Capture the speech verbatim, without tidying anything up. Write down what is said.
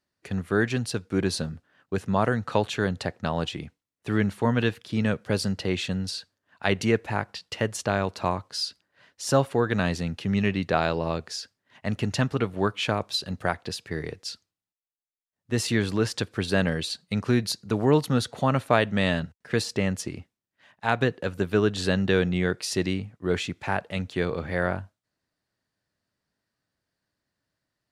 Convergence of Buddhism with Modern Culture and Technology, through informative keynote presentations, idea-packed TED-style talks, self-organizing community dialogues, and contemplative workshops and practice periods. This year's list of presenters includes the world's most quantified man, Chris Dancy, abbot of the Village Zendo in New York City, Roshi Pat Enkyo O'Hara,